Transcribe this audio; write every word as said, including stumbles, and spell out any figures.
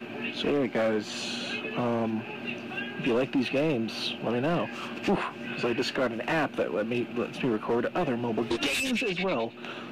So anyway, guys, um, if you like these games, let me know. Because I just got an app that let me lets me record other mobile games as well.